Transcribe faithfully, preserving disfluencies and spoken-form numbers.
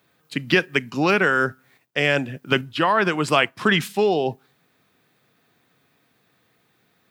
to get the glitter, and the jar that was like pretty full